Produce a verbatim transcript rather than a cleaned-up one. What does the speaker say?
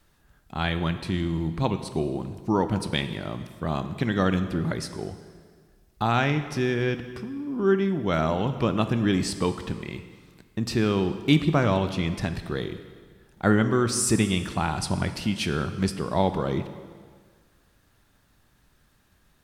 I went to public school in rural Pennsylvania from kindergarten through high school. I did pretty well, but nothing really spoke to me until A P Biology in tenth grade. I remember sitting in class while my teacher, Mister Albright,